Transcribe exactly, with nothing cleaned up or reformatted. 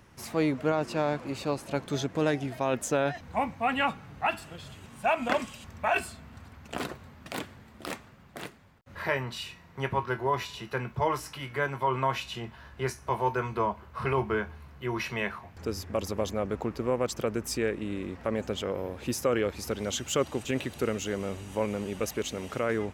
Swoich braciach i siostrach, którzy polegli w walce. Kompania, baczność! Za mną! Marsz! Chęć niepodległości, ten polski gen wolności jest powodem do chluby i uśmiechu. To jest bardzo ważne, aby kultywować tradycje i pamiętać o historii, o historii naszych przodków, dzięki którym żyjemy w wolnym i bezpiecznym kraju.